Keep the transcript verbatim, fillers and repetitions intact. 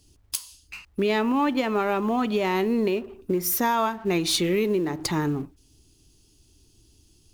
Mia moja mara moja ya nne ni sawa na ishirini na tano.